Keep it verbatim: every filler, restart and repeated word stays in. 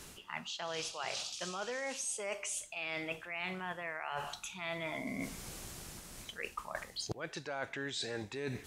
I'm Shelley's wife, the mother of six and the grandmother of ten and three quarters. Went to doctors and did